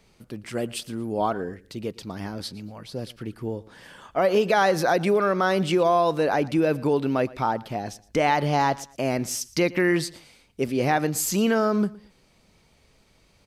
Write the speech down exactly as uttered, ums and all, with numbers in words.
have to dredge through water to get to my house anymore, so that's pretty cool. All right, hey guys, I do want to remind you all that I do have Golden Mike Podcast, dad hats, and stickers. If you haven't seen them,